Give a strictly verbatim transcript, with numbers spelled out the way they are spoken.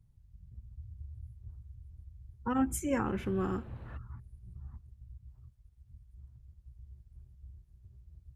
哦，寄养是吗？